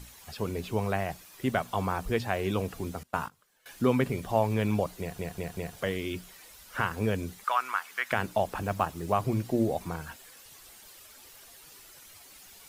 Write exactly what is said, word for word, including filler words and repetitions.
ชนในช่วงแรกที่แบบเอามาเพื่อใช้ลงทุนต่างๆรวมไปถึงพอเงินหมดเนี่ยเนี่ยเนี่ยเนี่ยไปหาเงินก้อนใหม่ด้วยการออกพันธบัตรหรือว่าหุ้นกู้ออกมา